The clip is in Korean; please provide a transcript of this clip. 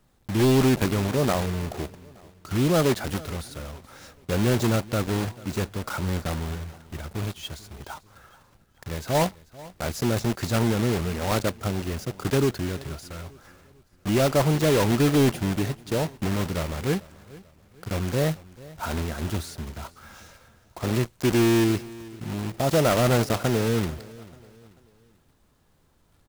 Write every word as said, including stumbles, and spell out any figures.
노을을 배경으로 나오는 곡, 그 음악을 자주 들었어요. 몇 년 지났다고 이제 또 가물가물이라고 해주셨습니다. 그래서 말씀하신 그 장면을 오늘 영화 자판기에서 그대로 들려드렸어요. 미아가 혼자 연극을 준비했죠. 모노드라마를. 그런데 반응이 안 좋습니다. 관객들이 음, 빠져나가면서 하는